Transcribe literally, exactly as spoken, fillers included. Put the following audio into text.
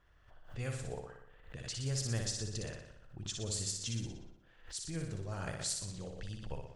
Therefore, that he has met the death which was his due, spare the lives of your people.